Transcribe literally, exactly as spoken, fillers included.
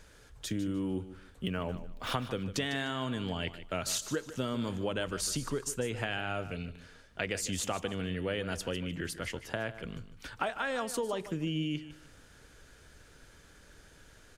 to, you know, hunt them down and like uh, strip them of whatever secrets they have, and I guess you stop anyone in your way, and that's why you need your special tech. And I, I also like the